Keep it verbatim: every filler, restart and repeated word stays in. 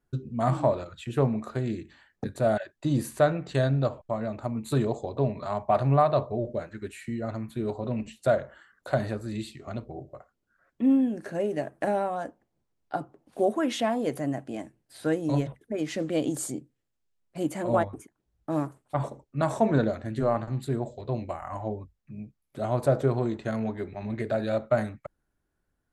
蛮好的。其实我们可以在第三天的话，让他们自由活动，然后把他们拉到博物馆这个区，让他们自由活动，再看一下自己喜欢的博物馆。嗯，可以的。呃呃，国会山也在那边，所以哦可以顺便一起可以参观一哦，下。嗯。那后那后面的两天就让他们自由活动吧，然后嗯，然后在最后一天，我给我们给大家办